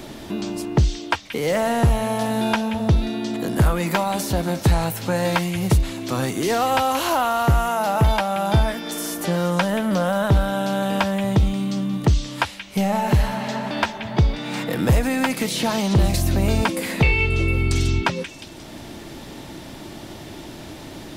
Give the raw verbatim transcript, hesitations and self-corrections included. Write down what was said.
Yeah, and now we go our separate pathways, but your heart's still in mine. Yeah, and maybe we could try it next week.